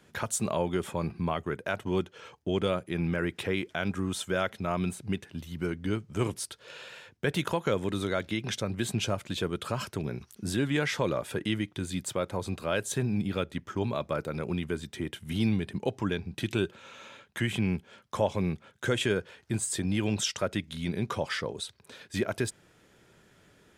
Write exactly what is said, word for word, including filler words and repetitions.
Katzenauge von Margaret Atwood oder in Mary Kay Andrews Werk namens Mit Liebe gewürzt. Betty Crocker wurde sogar Gegenstand wissenschaftlicher Betrachtungen. Sylvia Scholler verewigte sie zweitausenddreizehn in ihrer Diplomarbeit an der Universität Wien mit dem opulenten Titel Küchen, Kochen, Köche, Inszenierungsstrategien in Kochshows. Sie attestiert